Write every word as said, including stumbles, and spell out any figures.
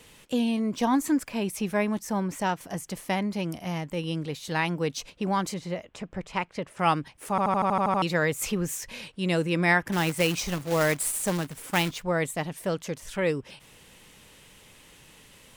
In Johnson's case, he very much saw himself as defending uh, the English language. He wanted to, to protect it from foreign leaders. He was, you know, the Americanization of words, some of the French words that had filtered through.